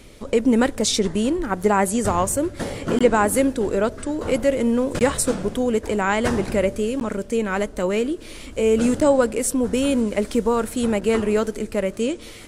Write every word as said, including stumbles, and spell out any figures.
ابن مركز شربين عبد العزيز عاصم اللي بعزيمته وإرادته قدر انه يحصد بطولة العالم للكاراتيه مرتين على التوالي ليتوج اسمه بين الكبار في مجال رياضة الكاراتيه.